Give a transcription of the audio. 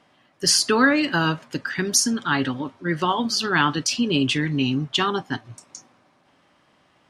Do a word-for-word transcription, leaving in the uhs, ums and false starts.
The story of "The Crimson Idol" revolves around a teenager named Jonathan.